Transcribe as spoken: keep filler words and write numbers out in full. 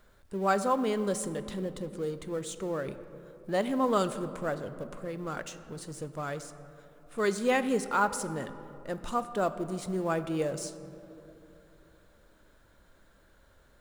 The wise old man listened attentively to her story. "Let him alone for the present, but pray much," was his advice, "for as yet he is obstinate and puffed up with these new ideas."